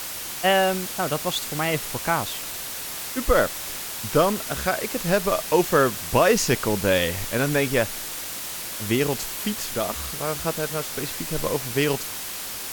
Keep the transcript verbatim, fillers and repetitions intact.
Um, nou, dat was het voor mij even voor kaas. Super. Dan ga ik het hebben over Bicycle Day. En dan denk je, Wereldfietsdag? Waarom gaat het nou specifiek hebben over Wereld...